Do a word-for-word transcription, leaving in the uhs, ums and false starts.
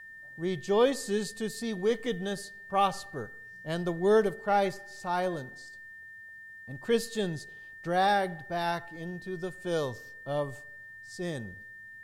rejoices to see wickedness prosper and the word of Christ silenced, and Christians dragged back into the filth of sin.